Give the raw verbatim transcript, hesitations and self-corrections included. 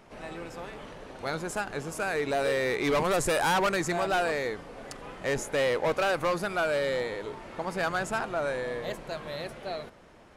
¿La de Libre Soy? Bueno, es esa, es esa y la de... Y vamos a hacer... Ah, bueno, hicimos la de... Este, otra de Frozen, la de... ¿Cómo se llama esa? La de... Esta, me, esta...